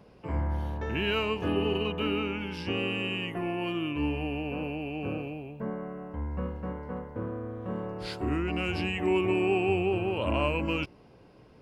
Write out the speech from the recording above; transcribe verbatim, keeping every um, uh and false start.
Er wurde Gigolo. Schöner Gigolo, armer